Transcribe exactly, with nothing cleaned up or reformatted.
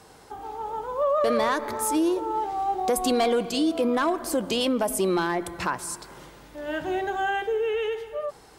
Bemerkt sie, dass die Melodie genau zu dem, was sie malt, passt.